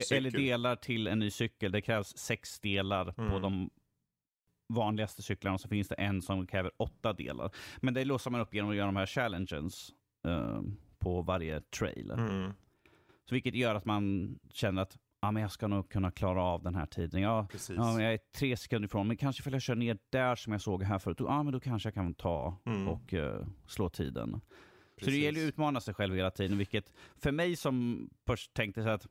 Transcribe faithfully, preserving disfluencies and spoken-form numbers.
cykel. Eller delar till en ny cykel. Det krävs sex delar mm. på de vanligaste cyklarna, så finns det en som kräver åtta delar. Men det låser man upp genom att göra de här challenges uh, på varje trail. Mm. Så vilket gör att man känner att ja, men jag ska nog kunna klara av den här tiden. Ja, ja, men jag är tre sekunder ifrån, men kanske för jag kör ner där som jag såg här förut. Ja, men då kanske jag kan ta mm. och uh, slå tiden. Precis. Så det gäller att utmana sig själv hela tiden, vilket för mig som först tänkte så att